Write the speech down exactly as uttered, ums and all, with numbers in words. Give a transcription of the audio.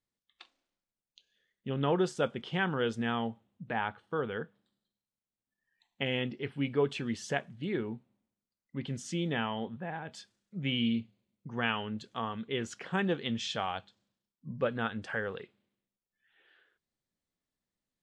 you'll notice that the camera is now back further. And if we go to reset view, we can see now that the ground um, is kind of in shot, but not entirely.